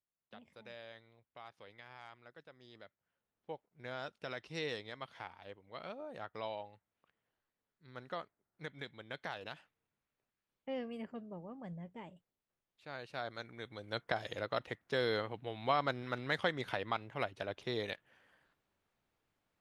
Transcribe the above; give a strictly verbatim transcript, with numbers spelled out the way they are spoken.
จัดแสดงปลาสวยงามแล้วก็จะมีแบบพวกเนื้อจระเข้อย่างเงี้ยมาขายผมก็เอออยากลองมันก็หนึบหนึบเหมือนเนื้อไก่นะเออมีแต่คนบอกว่าเหมือนเนื้อไก่ใช่ใช่มันหนึบเหมือนเนื้อไก่แล้วก็เท็กเจอร์ผมผมว่ามันมันไม่ค่อยมีไขมันเท่าไหร่จระเข้เนี่ย